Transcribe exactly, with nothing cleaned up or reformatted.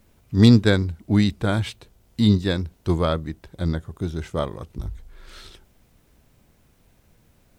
minden újítást ingyen továbbít ennek a közös vállalatnak.